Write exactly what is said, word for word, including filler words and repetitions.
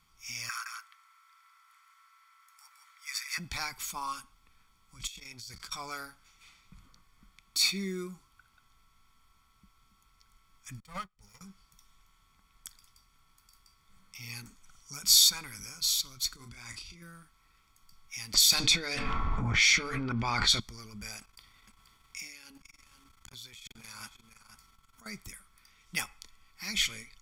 and we'll use an impact font. We'll change the color to a dark blue, and let's center this. So let's go back here and center it. We'll shorten the box up a little bit and, and position that right there. Now, actually,